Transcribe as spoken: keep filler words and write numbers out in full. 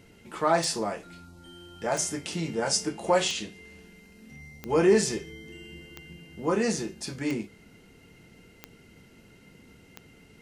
Christ-like. That's the key. That's the question. What is it? What is it to be